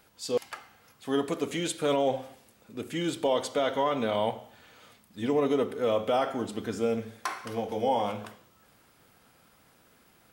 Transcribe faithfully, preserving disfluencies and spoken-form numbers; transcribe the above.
So, so we're going to put the fuse panel, the fuse box back on now. You don't want to go to uh, backwards because then it won't go on.